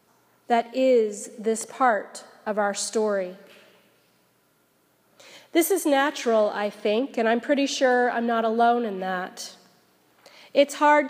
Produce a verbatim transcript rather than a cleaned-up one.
that is this part of our story. This is natural, I think, and I'm pretty sure I'm not alone in that. It's hard